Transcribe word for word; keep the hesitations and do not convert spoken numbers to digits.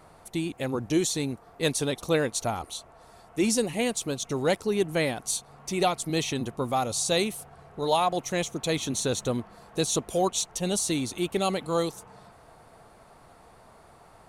and reducing incident clearance times. These enhancements directly advance T DOT's mission to provide a safe, reliable transportation system that supports Tennessee's economic growth